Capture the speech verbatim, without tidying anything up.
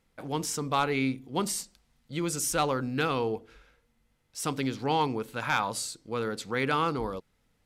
once somebody, once you as a seller know something is wrong with the house, whether it's radon or